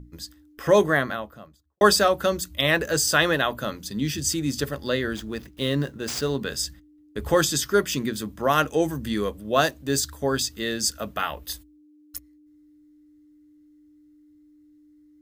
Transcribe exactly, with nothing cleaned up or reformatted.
program outcomes, course outcomes, and assignment outcomes. And you should see these different layers within the syllabus. The course description gives a broad overview of what this course is about.